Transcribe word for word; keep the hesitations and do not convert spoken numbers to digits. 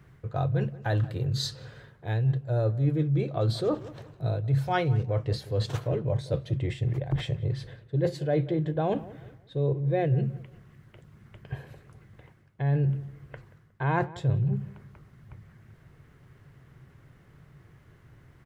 carbon alkanes. And uh, we will be also uh, defining what is, first of all, what substitution reaction is. So let's write it down. So when an atom